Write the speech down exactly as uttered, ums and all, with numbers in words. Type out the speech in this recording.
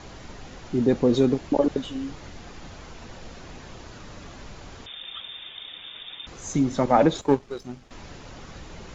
E depois eu dou uma olhadinha. Sim, são vários corpos, né?